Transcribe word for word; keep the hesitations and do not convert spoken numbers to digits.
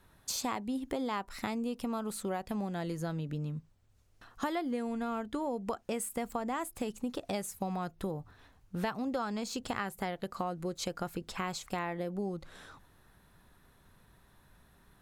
شبیه به لبخندیه که ما رو صورت مونالیزا میبینیم. حالا لئوناردو با استفاده از تکنیک اسفوماتو و اون دانشی که از طریق کالبد شکافی کشف کرده بود،